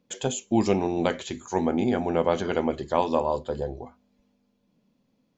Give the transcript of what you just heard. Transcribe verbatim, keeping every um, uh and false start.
Aquestes usen un lèxic romaní amb una base gramatical de l'alta llengua.